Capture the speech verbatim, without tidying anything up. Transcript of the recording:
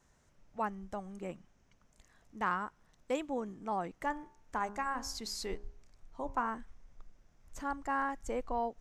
運動型。那你們來跟大家說說，好吧？參加這個